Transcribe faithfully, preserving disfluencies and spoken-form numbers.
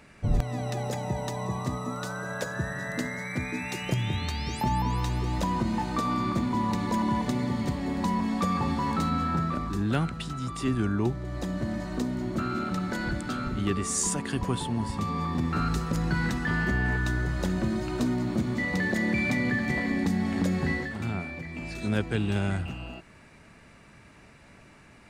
Limpidité de l'eau. Il y a des sacrés poissons aussi. Ah, ce qu'on appelle euh,